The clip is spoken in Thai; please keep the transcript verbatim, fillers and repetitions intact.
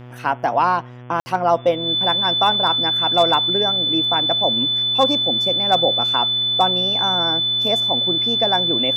ครับแต่ว่าอ่าทางเราเป็นพนักงานต้อนรับนะครับเรารับเรื่องรีฟันแต่ผมเท่าที่ผมเช็กในระบบอะครับตอนนี้อ่าเคสของคุณพี่กำลังอยู่ใน